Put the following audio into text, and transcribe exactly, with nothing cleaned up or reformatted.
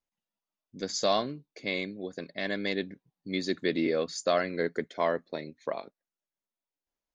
The song came with an animated music video starring a guitar-playing frog.